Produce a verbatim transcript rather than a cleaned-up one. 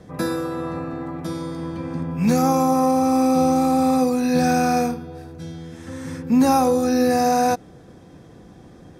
No love, no love.